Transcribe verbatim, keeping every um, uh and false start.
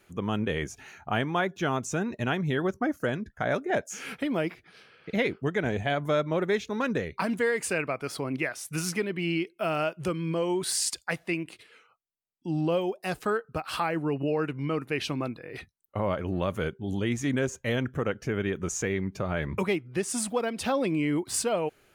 the Mondays. I'm Mike Johnson, and I'm here with my friend Kyle Getz. Hey, Mike. Hey, we're going to have a Motivational Monday. I'm very excited about this one. Yes, this is going to be uh, the most, I think, low effort but high reward Motivational Monday. Oh, I love it. Laziness and productivity at the same time. Okay, this is what I'm telling you. So